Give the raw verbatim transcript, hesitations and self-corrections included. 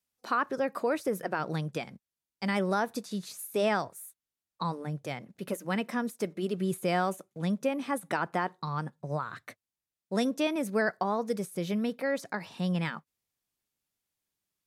popular courses about LinkedIn. And I love to teach sales on LinkedIn because when it comes to B two B sales, LinkedIn has got that on lock. LinkedIn is where all the decision makers are hanging out.